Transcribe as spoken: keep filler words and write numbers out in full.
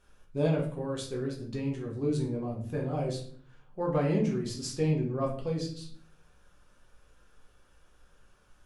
Then, of course, there is the danger of losing them on thin ice or by injury sustained in rough places.